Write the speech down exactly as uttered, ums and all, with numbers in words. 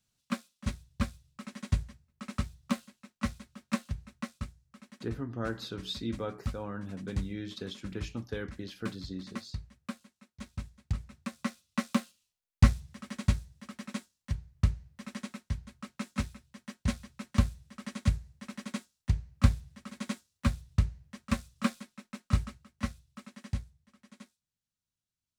Different parts of sea buckthorn have been used as traditional therapies for diseases.